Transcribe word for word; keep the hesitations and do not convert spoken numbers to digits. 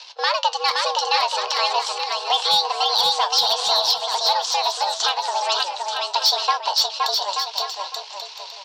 Monica did not seem to notice sometimes with paying the many insults she received, the little service was tactfully rendered, but she felt that she felt she was